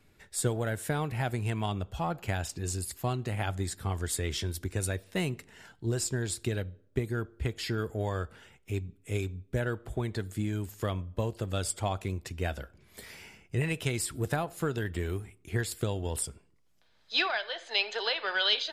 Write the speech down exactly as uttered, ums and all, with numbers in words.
So what I found having him on the podcast is it's fun to have these conversations because I think listeners get a bigger picture or a, a better point of view from both of us talking together. In any case, without further ado, here's Phil Wilson. You are listening to Labor Relations